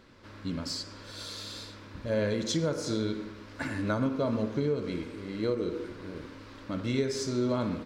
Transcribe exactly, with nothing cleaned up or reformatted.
います。いちがつなのか木曜日夜 ビーエスワン